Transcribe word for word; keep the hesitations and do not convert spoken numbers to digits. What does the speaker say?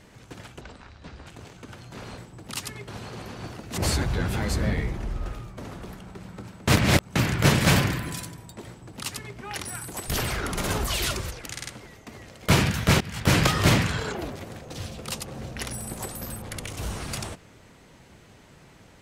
Sector has A.